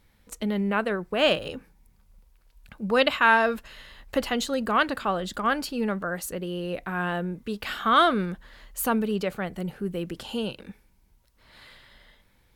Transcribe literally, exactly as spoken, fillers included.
in another way would have potentially gone to college, gone to university, um, become somebody different than who they became.